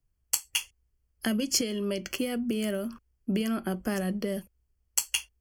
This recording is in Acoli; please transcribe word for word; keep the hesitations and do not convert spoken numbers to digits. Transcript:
abicel med ki abiro bino apar adek.